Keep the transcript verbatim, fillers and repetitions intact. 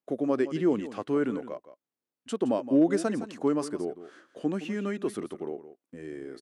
ここまで医療に例えるのか、ちょっとまあ大げさにも聞こえますけど、この比喩の意図するところ、えー、